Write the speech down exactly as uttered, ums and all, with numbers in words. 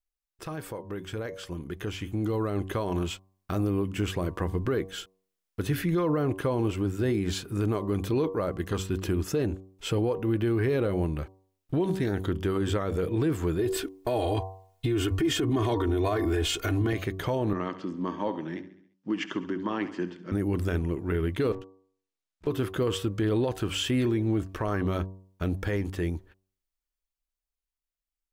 Typhock bricks are excellent because you can go around corners and they look just like proper bricks. But if you go around corners with these, they're not going to look right because they're too thin. So what do we do here, I wonder? One thing I could do is either live with it or use a piece of mahogany like this and make a corner out of the mahogany, which could be mited and it would then look really good. But of course there'd be a lot of sealing with primer and painting.